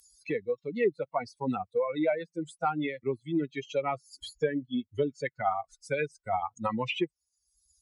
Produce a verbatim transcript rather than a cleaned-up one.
Welseckiego, to nie wiem co Państwo na to, ale ja jestem w stanie rozwinąć jeszcze raz wstęgi w L C K, w C S K A, na moście